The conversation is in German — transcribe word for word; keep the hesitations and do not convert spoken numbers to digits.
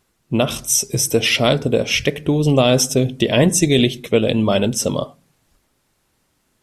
Nachts ist der Schalter der Steckdosenleiste die einzige Lichtquelle in meinem Zimmer.